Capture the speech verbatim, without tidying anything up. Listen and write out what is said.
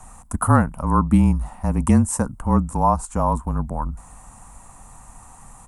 The current of our being had again set toward the lost Giles Winterbourne.